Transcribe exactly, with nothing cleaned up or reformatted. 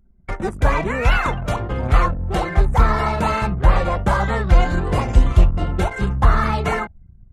The spider out! Up in the sun and right above the moon.